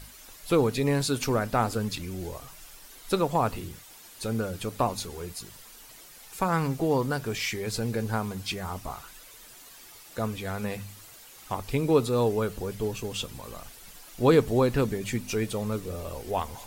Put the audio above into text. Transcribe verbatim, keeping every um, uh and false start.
所以我今天是出来大声疾呼啊，这个话题真的就到此为止，放过那个学生跟他们家吧。干不家呢？好，听过之后我也不会多说什么了，我也不会特别去追踪那个网